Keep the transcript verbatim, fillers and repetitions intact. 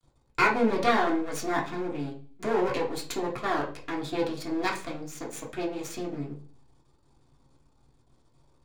Abu Madan was not hungry, though it was two o'clock and he had eaten nothing since the previous evening.